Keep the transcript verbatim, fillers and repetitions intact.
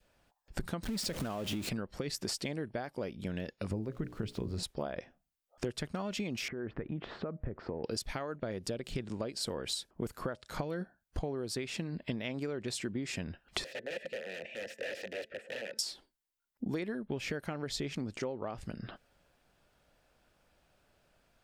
The company's technology can replace the standard backlight unit of a liquid crystal display. Their technology ensures that each subpixel is powered by a dedicated light source with correct color, polarization, and angular distribution to significantly enhance the S and D's performance. Later, we'll share a conversation with Joel Rothman.